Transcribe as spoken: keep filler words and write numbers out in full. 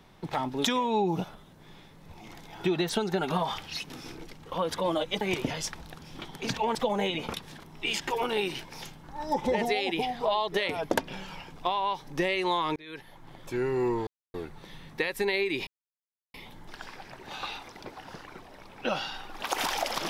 Pound blue. Dude. Dude, this one's gonna go. Oh, it's going it's eighty, guys. He's going, it's going eighty. He's going eighty. That's eighty all day. All day long, dude. Dude. That's an eighty.